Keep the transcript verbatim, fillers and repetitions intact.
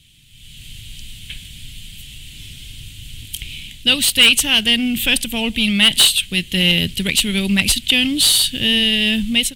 Those data are then first of all being matched with the direct-to-remote message journeys uh, method.